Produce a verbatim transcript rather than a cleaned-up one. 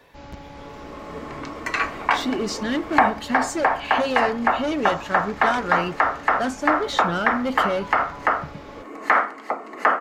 She is known for her classic Heian period travel diary, The Sarishna Nikki.